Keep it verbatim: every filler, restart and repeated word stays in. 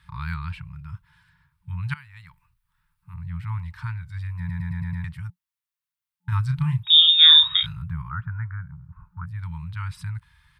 茶呀什么的，我们这儿也有。嗯，有时候你看着这些年年年年年年，觉得，哎呀，这东西，对吧？而且那个，我记得我们这儿现